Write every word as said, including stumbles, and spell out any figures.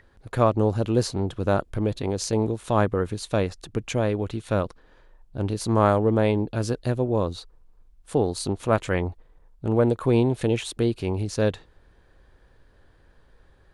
The cardinal had listened without permitting a single fibre of his face to betray what he felt, and his smile remained as it ever was, false and flattering, and when the queen finished speaking, he said,